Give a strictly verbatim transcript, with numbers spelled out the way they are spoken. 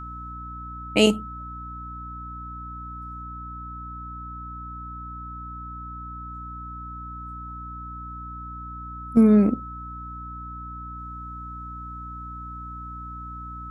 ايه؟ مم.